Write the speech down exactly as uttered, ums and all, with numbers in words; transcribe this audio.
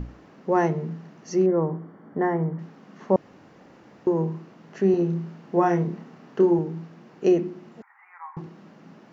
one zero nine four two three one two eight